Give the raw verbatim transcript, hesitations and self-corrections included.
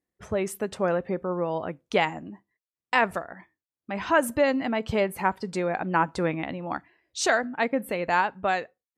place the toilet paper roll again, ever. My husband and my kids have to do it. I'm not doing it anymore. Sure, I could say that, but